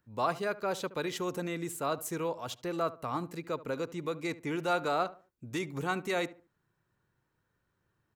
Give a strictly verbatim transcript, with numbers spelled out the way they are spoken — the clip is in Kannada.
ಬಾಹ್ಯಾಕಾಶ ಪರಿಶೋಧನೆಲಿ ಸಾಧ್ಸಿರೋ ಅಷ್ಟೆಲ್ಲ ತಾಂತ್ರಿಕ ಪ್ರಗತಿ ಬಗ್ಗೆ ತಿಳ್ದಾಗ ದಿಗ್ಭ್ರಾಂತಿ ಆಯ್ತ್.